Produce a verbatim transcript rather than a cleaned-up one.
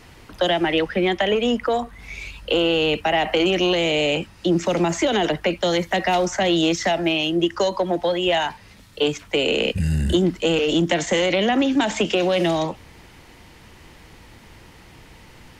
doctora María Eugenia Talerico, eh, para pedirle información al respecto de esta causa, y ella me indicó cómo podía este, mm. in, eh, interceder en la misma, así que bueno...